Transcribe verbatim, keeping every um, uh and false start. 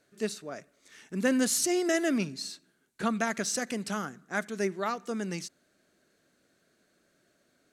this way. And then the same enemies come back a second time after they rout them and they